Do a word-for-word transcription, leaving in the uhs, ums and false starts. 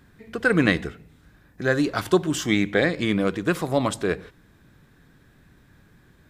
Το Terminator. Δηλαδή αυτό που σου είπε είναι ότι δεν φοβόμαστε